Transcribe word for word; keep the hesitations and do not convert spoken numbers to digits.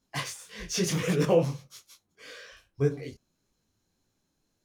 ชื่อจะเป็นลมมึงไอ้